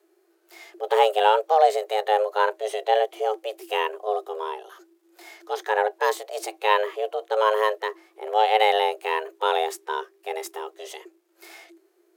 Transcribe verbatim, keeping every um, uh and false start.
Mutta henkilö on poliisin tietojen mukaan pysytellyt jo pitkään ulkomailla. Koska en ole päässyt itsekään jututtamaan häntä, en voi edelleenkään paljastaa, kenestä on kyse.